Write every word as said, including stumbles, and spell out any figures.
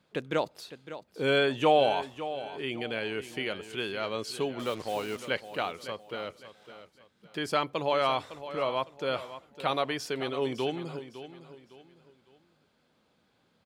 ett brott? Ett brott. Uh, ja, ja, ingen är ju felfri. Även solen har ju fläckar. Så att, uh, till exempel har jag prövat uh, cannabis i min ungdom.